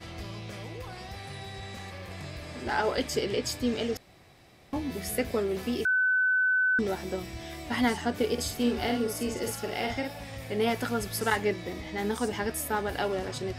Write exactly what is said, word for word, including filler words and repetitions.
لا او اتش ال اتش تي ام ال والسيكوال والبي لوحدهم، فاحنا هنحط ال اتش تي ام ال والسي اس اس في الاخر لان هي هتخلص بسرعه جدا. احنا هناخد الحاجات الصعبه الاول علشان